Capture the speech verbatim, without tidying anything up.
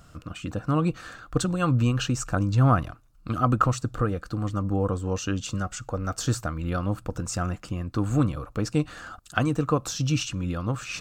technologii potrzebują większej skali działania. Aby koszty projektu można było rozłożyć na przykład na trzysta milionów potencjalnych klientów w Unii Europejskiej, a nie tylko trzydzieści milionów